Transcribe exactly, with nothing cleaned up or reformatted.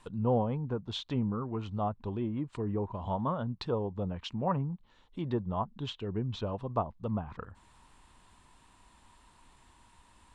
Knowing that the steamer was not to leave for Yokohama until the next morning, he did not disturb himself about the matter.